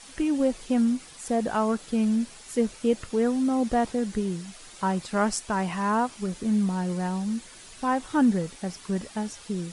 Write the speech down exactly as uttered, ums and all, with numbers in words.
"Be with him," said our king, "sith it will no better be. I trust I have within my realm five hundred as good as he."